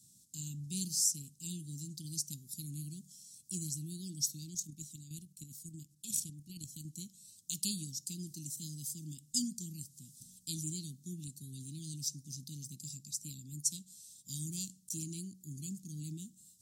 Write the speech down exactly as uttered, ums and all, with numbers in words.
a verse algo dentro de este agujero negro y desde luego los ciudadanos empiezan a ver que de forma ejemplarizante aquellos que han utilizado de forma incorrecta el dinero público o el dinero de los impositores de Caja Castilla-La Mancha ahora tienen un gran problema